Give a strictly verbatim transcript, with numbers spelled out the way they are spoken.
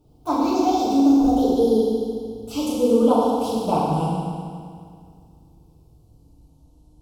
ก่อนหน้านี้ก็เห็นทำตัวปกติดีใครจะไปรู้หรอกว่าผิดแบบนั้น